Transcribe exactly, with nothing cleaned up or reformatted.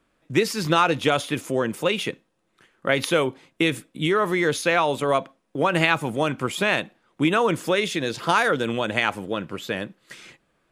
this is not adjusted for inflation, right? So if year-over-year sales are up one half of one percent, we know inflation is higher than one half of one percent.